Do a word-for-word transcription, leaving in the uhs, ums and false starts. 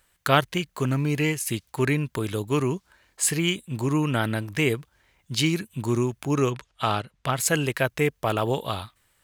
ᱠᱟᱨᱛᱤᱠ ᱠᱩᱱᱟᱹᱢᱤ ᱨᱮ ᱥᱤᱠᱷ ᱠᱚᱨᱤᱱ ᱯᱳᱭᱞᱳ ᱜᱩᱨᱩ ᱥᱨᱤ ᱜᱩᱨᱩ ᱱᱟᱱᱚᱠ ᱫᱮᱵᱽ ᱡᱤᱨ ᱜᱩᱨᱩ ᱯᱩᱨᱚᱵᱽ ᱟᱨ ᱯᱟᱨᱥᱟᱞ ᱞᱮᱠᱟᱛᱮ ᱯᱟᱞᱟᱣᱚᱜᱼᱟ ᱾